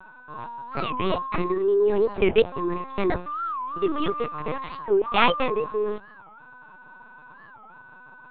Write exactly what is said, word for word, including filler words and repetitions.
それで、あの、人形に連れてってもらったの。でもよかったら、焼いたんですね。